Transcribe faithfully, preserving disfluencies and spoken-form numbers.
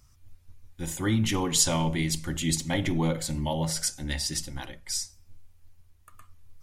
The three George Sowerbys produced major works on molluscs and their systematics.